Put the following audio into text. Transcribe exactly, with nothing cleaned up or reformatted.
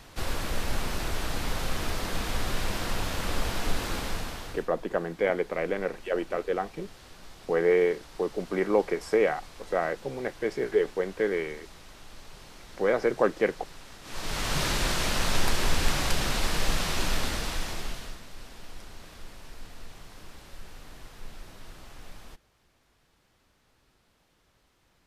que prácticamente le trae la energía vital del ángel, puede, puede cumplir lo que sea. O sea, es como una especie de fuente de... puede hacer cualquier cosa.